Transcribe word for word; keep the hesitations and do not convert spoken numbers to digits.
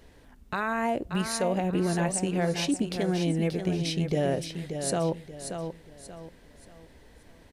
I be so happy when I see her. She be killing it in everything she does. So, so, so.